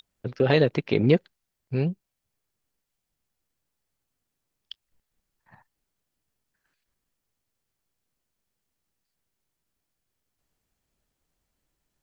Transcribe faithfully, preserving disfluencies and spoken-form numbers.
tôi thấy là tiết kiệm nhất. Ừ.